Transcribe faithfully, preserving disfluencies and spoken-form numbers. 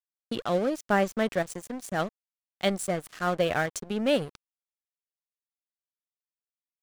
He always buys my dresses himself and says how they are to be made.